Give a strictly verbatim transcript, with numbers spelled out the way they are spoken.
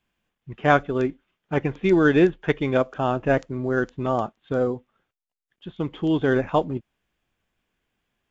and calculate, I can see where it is picking up contact and where it's not. So just some tools there to help me.